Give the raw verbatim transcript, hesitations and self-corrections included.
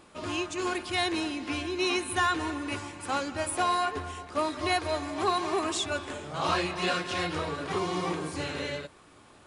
بی جور که میبینی زمونه سال به سال کهنه و نو شد. آی بیا که نوروزه